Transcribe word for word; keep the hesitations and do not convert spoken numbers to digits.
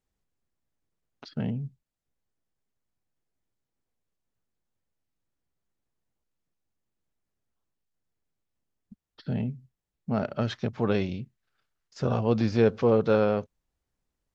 sim. Sim. Mas acho que é por aí. Sei lá, vou dizer para